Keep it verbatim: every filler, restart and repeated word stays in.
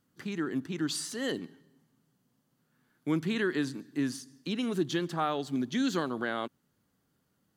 Peter and Peter's sin. When Peter is, is eating with the Gentiles, when the Jews aren't around,